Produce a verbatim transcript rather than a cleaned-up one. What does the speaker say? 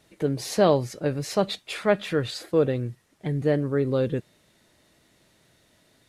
themselves over such treacherous footing, and then reloaded.